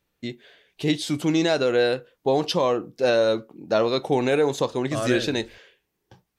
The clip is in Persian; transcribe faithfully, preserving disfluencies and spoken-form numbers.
که هیچ ستونی نداره با اون چهار در واقع کورنر اون ساختمونی که آره. زیرشه نه